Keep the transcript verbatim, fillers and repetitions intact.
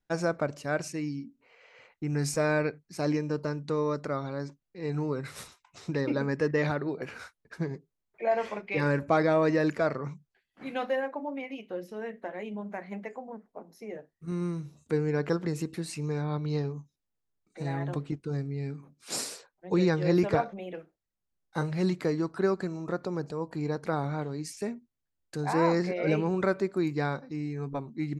casa, parcharse y, y no estar saliendo tanto a trabajar as- en Uber. De, la meta es dejar Uber Claro, y porque, haber pagado ya el carro. y no te da como miedito eso de estar ahí, montar gente como desconocida. Mm, pues mira que al principio sí me daba miedo, me daba un Claro, poquito de miedo. yo, Oye, yo eso lo Angélica, admiro. Angélica, yo creo que en un rato me tengo que ir a trabajar, ¿oíste? Ah, ok. Entonces, hablamos un ratico y ya, y nos vamos, y